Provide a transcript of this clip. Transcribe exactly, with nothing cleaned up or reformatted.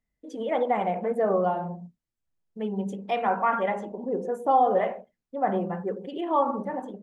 Chị nghĩ là như này này, bây giờ mình chị, em nói qua thế là chị cũng hiểu sơ sơ rồi đấy, nhưng mà để mà hiểu kỹ hơn thì chắc là chị